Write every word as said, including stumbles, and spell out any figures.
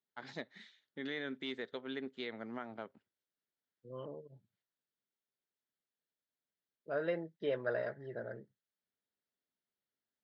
เล่นดนตรีเสร็จก็ไปเล่นเกมกันบ้างครับอ๋อแล้วเล่นเกมอะไรครับพี่ตอนนั้น